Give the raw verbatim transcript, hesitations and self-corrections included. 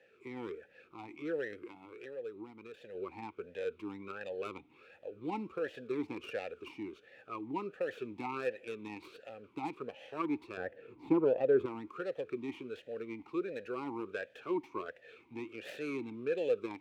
area, uh, eerie, uh, eerily reminiscent of what happened uh, during nine eleven. Uh, one person, there's that shot at the shoes. Uh, one person died in this, um, died from a heart attack. Several others are in critical condition this morning, including the driver of that tow truck that you see in the middle of that